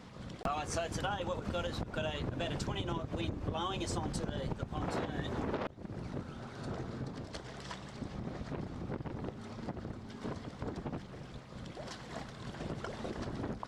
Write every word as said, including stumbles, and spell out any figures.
Alright, so today what we've got is we've got a, about a twenty knot wind blowing us onto the, the pontoon.